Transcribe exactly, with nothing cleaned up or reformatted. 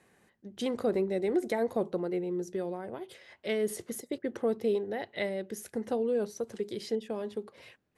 Gene coding dediğimiz, gen kodlama dediğimiz bir olay var. E, spesifik bir proteinde e, bir sıkıntı oluyorsa, tabii ki işin şu an çok